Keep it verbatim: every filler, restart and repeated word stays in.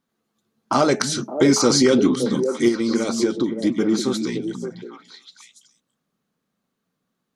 Alex pensa sia giusto e ringrazia tutti per il sostegno.